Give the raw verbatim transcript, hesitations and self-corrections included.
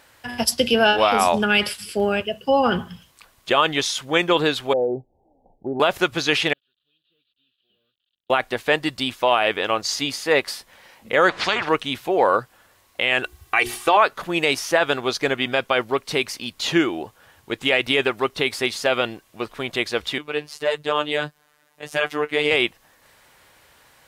has to give up wow. his knight for the pawn. John just swindled his way. We left the position. Black defended d five, and on c six, Eric played rook e four, and I thought queen a seven was going to be met by rook takes e two, with the idea that rook takes h seven with queen takes f two, but instead, Danya, instead after rook a eight,